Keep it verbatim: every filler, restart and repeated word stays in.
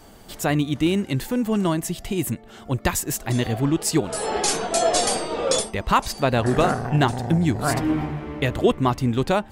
Seine Ideen in fünfundneunzig Thesen und das ist eine Revolution. Der Papst war darüber not amused. Er droht Martin Luther,